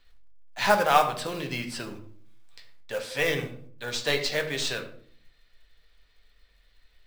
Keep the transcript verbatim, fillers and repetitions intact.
have an opportunity to defend their state championship